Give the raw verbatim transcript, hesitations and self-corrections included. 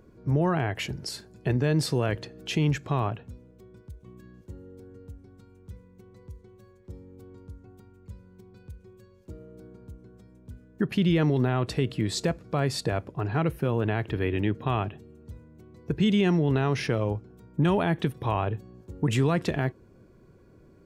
More Actions, and then select Change Pod. Your P D M will now take you step by step on how to fill and activate a new pod. The P D M will now show, No active pod, would you like to act